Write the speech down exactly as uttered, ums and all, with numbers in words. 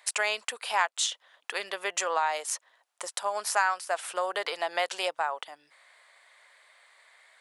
strained to catch, to individualize, the tone sounds that floated in a medley about him.